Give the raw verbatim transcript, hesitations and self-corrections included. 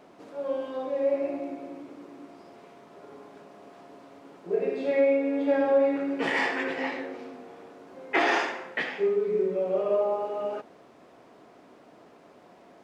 Would it change how you feel who you are?